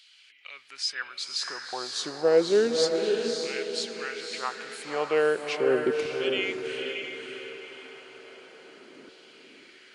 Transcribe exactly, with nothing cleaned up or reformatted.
of the San Francisco Board of Supervisors. I'm Supervisor Track and Fielder, Chair of the committee.